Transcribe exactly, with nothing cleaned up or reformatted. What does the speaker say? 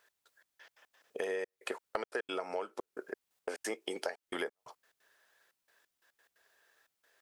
eh, que justamente el amor pues, es intangible, ¿no?